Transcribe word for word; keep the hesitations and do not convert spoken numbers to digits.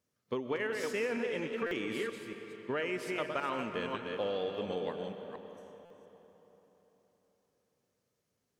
But where sin increased, grace abounded all the more.